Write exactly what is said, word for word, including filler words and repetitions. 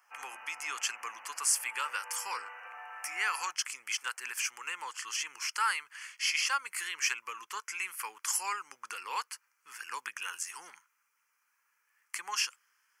מורבידיות של בלוטות הספיגה והטחול, תיאר הודג'קין בשנת אלף שמונה מאות שלושים ושתיים שישה מקרים של בלוטות לימפה וטחול מוגדלות ולא בגלל זיהום. כמו ש...